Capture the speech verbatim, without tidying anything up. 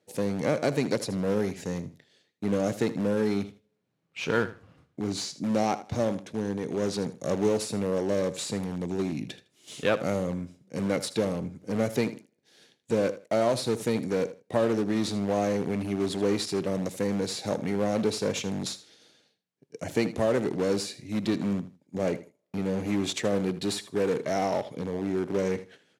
thing. I, I think that's a Murray thing. You know, I think Murray sure was not pumped when it wasn't a Wilson or a Love singing the lead. Yep. Um, and that's dumb. And I think that I also think that part of the reason why when he was wasted on the famous Help Me Rhonda sessions, I think part of it was he didn't like, you know, he was trying to discredit Al in a weird way.